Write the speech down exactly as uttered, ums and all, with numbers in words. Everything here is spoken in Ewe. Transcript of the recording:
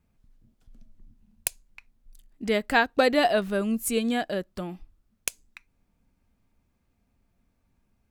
Ɖeka kpe ɖe eve ŋutie nye etɔ̃.